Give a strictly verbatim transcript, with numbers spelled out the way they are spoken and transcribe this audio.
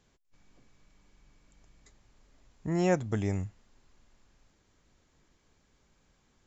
нет блин